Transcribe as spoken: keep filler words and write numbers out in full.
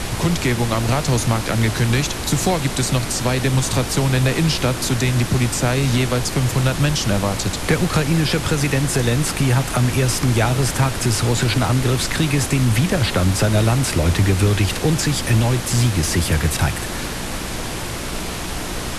Kundgebung am Rathausmarkt angekündigt. Zuvor gibt es noch zwei Demonstrationen in der Innenstadt, zu denen die Polizei jeweils fünfhundert Menschen erwartet. Der ukrainische Präsident Zelensky hat am ersten Jahrestag des russischen Angriffskrieges den Widerstand seiner Landsleute gewürdigt und sich erneut siegessicher gezeigt.